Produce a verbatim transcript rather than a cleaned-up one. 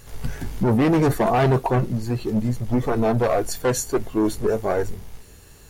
Nur wenige Vereine konnten sich in diesem Durcheinander als feste Größen erweisen.